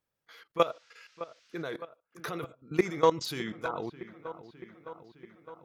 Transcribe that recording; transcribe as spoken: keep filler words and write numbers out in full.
But but you know, kind of leading on to that.